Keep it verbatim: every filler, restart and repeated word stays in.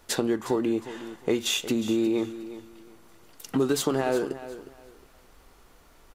six forty H D D, but this one has